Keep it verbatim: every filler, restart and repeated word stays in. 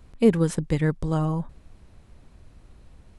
It was a bitter blow.